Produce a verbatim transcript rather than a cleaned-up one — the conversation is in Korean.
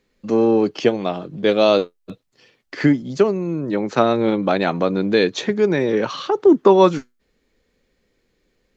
너 기억나? 내가 그 이전 영상은 많이 안 봤는데 최근에 하도 떠가지고